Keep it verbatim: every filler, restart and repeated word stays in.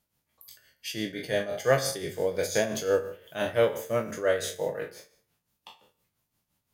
She became a trustee for the center and helped fundraise for it.